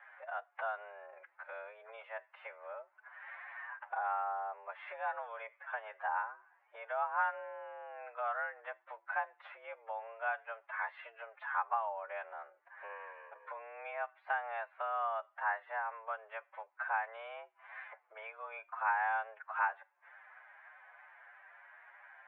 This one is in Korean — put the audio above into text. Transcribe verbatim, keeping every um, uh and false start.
어떤 그 이니셔티브, 아, 뭐 시간은 우리 편이다, 이러한 거를 이제 북한 측이 뭔가 좀 다시 좀 잡아오려는, 음. 북미 협상에서 다시 한번 이제 북한이 미국이 과연 과